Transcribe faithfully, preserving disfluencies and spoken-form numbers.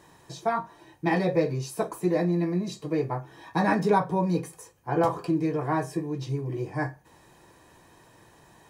شفا ما على باليش سقسي لاني انا مانيش طبيبه. انا عندي لابوميكس الوغ كي ندير الغاسل وجهي يولي ها